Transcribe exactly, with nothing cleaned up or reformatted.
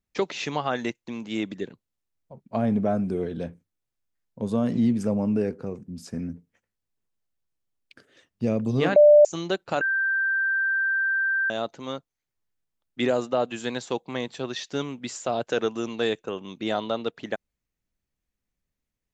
Çok işimi hallettim diyebilirim. Aynı ben de öyle. O zaman iyi bir zamanda yakaladım seni. Ya bunu Yani aslında kar- hayatımı biraz daha düzene sokmaya çalıştığım bir saat aralığında yakaladım. Bir yandan da plan